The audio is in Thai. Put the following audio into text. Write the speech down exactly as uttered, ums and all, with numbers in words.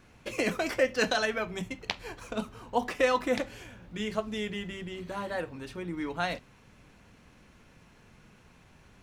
ไม่เคยเจออะไรแบบนี้โอเคโอเคดีครับดีดีดีดีได้ได้เดี๋ยวผมจะช่วยรีวิวให้